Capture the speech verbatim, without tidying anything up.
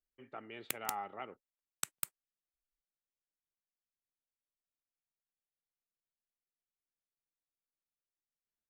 también será raro.